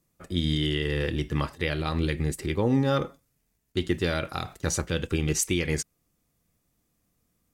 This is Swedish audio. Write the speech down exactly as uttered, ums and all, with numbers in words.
i lite materiella anläggningstillgångar, vilket gör att kassaflödet på investerings